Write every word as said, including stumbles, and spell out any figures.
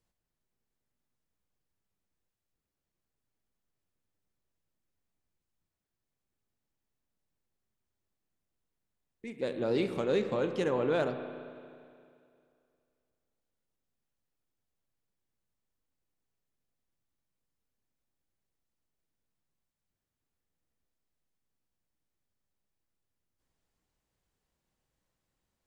Sí, que lo dijo, lo dijo, él quiere volver.